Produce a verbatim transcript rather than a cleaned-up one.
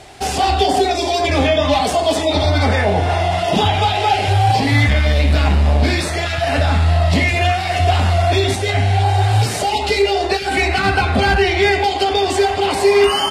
Só a torcida do Clube do Remo agora, só a torcida do Clube do Remo. Vai, vai, vai! Direita, esquerda, direita, esquerda. Só quem não deve nada pra ninguém, volta a mãozinha pra cima.